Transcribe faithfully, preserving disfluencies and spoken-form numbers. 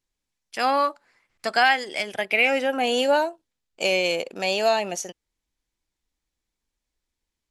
Yo tocaba el, el recreo y yo me iba, eh, me iba y me sentaba